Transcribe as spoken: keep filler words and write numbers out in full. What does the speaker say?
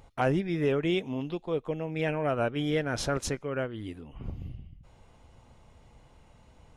Adibide hori munduko ekonomia nola dabilen azaltzeko erabili du.